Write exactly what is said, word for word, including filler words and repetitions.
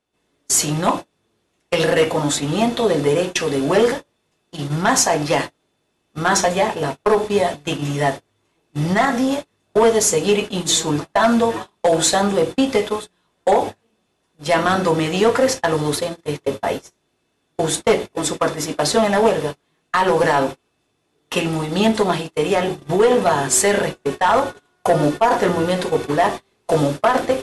sino el reconocimiento del derecho de huelga y más allá, más allá la propia dignidad. Nadie puede seguir insultando o usando epítetos o llamando mediocres a los docentes de este país. Usted, con su participación en la huelga, ha logrado que el movimiento magisterial vuelva a ser respetado como parte del movimiento popular, como parte